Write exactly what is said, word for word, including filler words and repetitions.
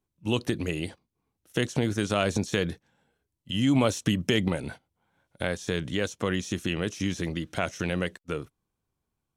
looked at me, fixed me with his eyes, and said, "You must be Bigman." I said, "Yes, Boris Yefimовich," using the patronymic, the